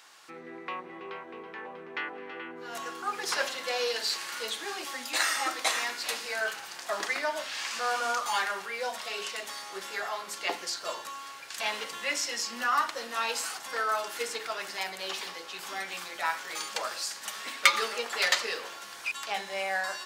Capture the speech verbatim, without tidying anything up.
The purpose of today is, is really for you to have a chance to hear a real murmur on a real patient with your own stethoscope. And this is not the nice, thorough physical examination that you've learned in your doctoring course, but you'll get there too. And there